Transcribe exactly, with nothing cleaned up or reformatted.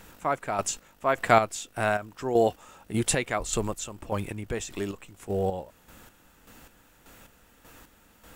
five cards, five cards, um, draw. You take out some at some point, and you're basically looking for